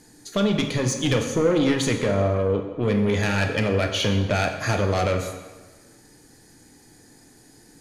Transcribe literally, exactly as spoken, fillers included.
It's funny because, you know, four years ago when we had an election that had a lot of